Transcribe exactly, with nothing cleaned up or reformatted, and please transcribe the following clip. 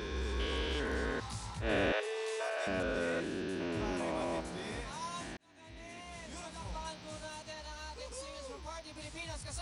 Pilipinas kasama